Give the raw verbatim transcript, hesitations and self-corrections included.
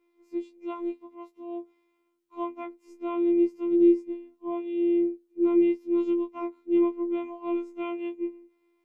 W sensie dla nich po prostu kontakt zdalny miejscowy nie istnieje. Oni na miejscu na żywo tak, nie ma problemu, ale zdalnie